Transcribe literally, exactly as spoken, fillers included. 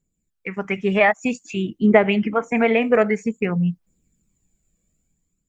Eu vou ter que reassistir. Ainda bem que você me lembrou desse filme.